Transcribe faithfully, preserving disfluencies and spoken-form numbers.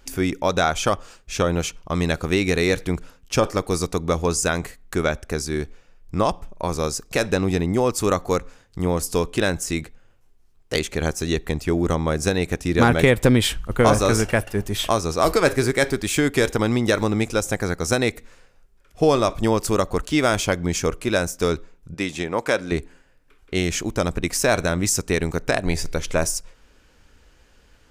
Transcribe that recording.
fői adása, sajnos aminek a végére értünk, csatlakozzatok be hozzánk következő nap, azaz kedden ugyanígy nyolc órakor, nyolctól kilencig, te is kérhetsz egyébként, jó uram, majd zenéket írjad meg. Már kértem is, a következő azaz, kettőt is. Azaz, a következő kettőt is ő kérte, majd mindjárt mondom, mik lesznek ezek a zenék. Holnap nyolc órakor kívánságműsor, kilenctől dé dzsé Nokedli, és utána pedig szerdán visszatérünk, a természetes lesz.